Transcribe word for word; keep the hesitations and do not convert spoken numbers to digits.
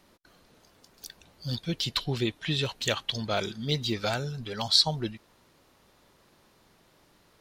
On peut y trouver plusieurs pierres tombales médiévales de l'ensemble du